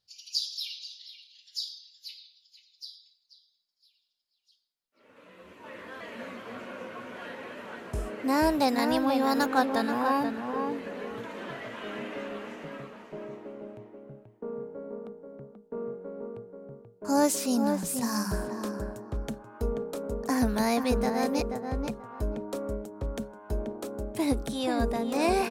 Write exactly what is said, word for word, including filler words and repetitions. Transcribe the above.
なんで何も言わなかったの？星野さん、甘えべただね。不器用だね。